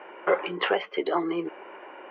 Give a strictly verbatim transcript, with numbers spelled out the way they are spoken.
are interested only in